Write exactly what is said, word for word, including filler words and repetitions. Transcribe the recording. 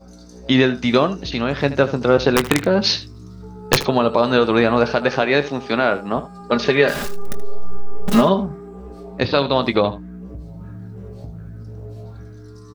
Y del tirón, si no hay gente a centrales eléctricas, es como el apagón del otro día, ¿no? Deja, dejaría de funcionar, ¿no? ¿Cuál sería? ¿No? Es automático.